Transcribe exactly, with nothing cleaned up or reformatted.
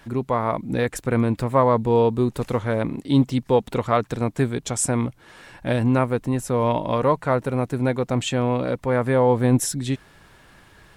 grupa eksperymentowała, bo był to trochę indie pop, trochę alternatywy, czasem nawet nieco rocka alternatywnego tam się pojawiało, więc gdzieś